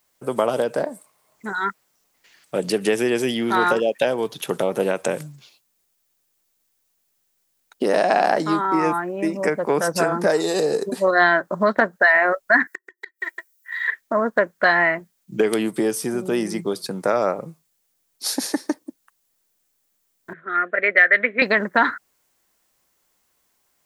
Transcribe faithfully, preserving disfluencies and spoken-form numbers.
तो बड़ा रहता है हाँ और जब जैसे जैसे यूज होता हाँ जाता है वो तो छोटा होता जाता है। क्या हाँ ये यूपीएससी हो का सकता था। क्वेश्चन था ये। हो हो सकता है होता हो सकता है। देखो यूपीएससी से तो इजी हम्म, क्वेश्चन था। हाँ पर ये ज्यादा डिफिकल्ट था।